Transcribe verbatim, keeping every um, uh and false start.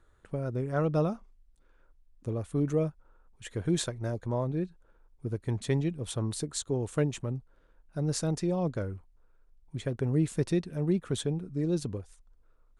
were the Arabella, the La Foudre, which Cahusac now commanded, with a contingent of some six score Frenchmen, and the Santiago, which had been refitted and rechristened the Elizabeth,